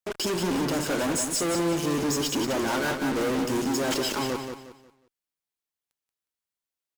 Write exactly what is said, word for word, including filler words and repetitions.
aktiven Interferenzzonen heben sich die überlagerten Wellen gegenseitig auf.